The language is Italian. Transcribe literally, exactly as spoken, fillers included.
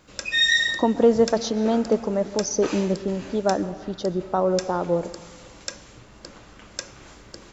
Comprese facilmente come fosse in definitiva l'ufficio di Paolo Tabor.